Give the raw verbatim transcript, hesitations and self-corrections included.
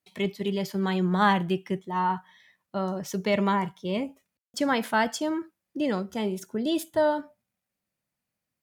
prețurile sunt mai mari decât la uh, supermarket. Ce mai facem? Din nou, ți-am zis cu listă,